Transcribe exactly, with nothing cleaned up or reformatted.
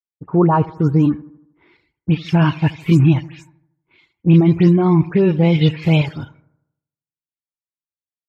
trop live to zien. Ich war fasziniert. Et maintenant, que vais-je faire?